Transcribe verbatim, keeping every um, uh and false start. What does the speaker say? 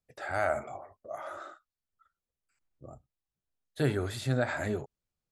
也太老了吧，是吧？这游戏现在还有。